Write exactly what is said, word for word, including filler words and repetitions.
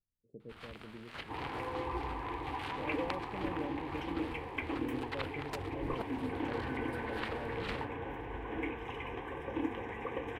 Köpek vardı bilirsiniz. Sonra aklıma geldi dedim. Belki de